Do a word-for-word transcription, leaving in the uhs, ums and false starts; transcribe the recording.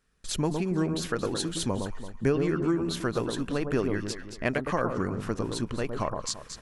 Smoking rooms for those who smoke, billiard rooms for those who play billiards, and a card room for those who play cards.